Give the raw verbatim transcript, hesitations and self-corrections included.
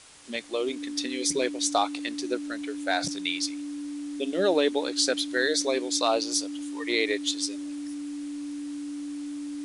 make loading continuous label stock into the printer fast and easy. The NeuraLabel accepts various label sizes up to forty-eight inches in length.